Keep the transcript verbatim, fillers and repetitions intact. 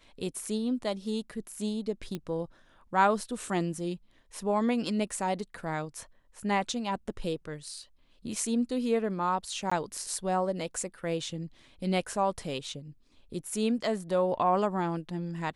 It seemed that he could see the people, roused to frenzy, swarming in excited crowds, snatching at the papers. He seemed to hear the mob's shouts swell in execration, in exaltation. It seemed as though all around him had